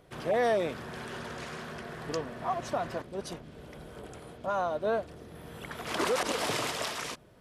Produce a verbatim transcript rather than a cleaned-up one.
오케이. 그럼 아무렇지도 않잖아. 그렇지. 하나, 둘. 그렇지.